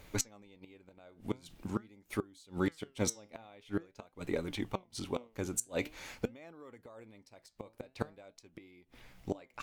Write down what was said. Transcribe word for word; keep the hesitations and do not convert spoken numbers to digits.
focusing on the Aeneid, and then I was reading through some research, and I was like, ah, I should really talk about the other two poems as well, because it's like, the man wrote a gardening textbook that turned out to be, like,